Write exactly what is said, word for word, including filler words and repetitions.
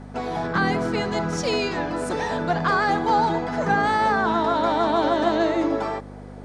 I feel the tears, but I won't cry.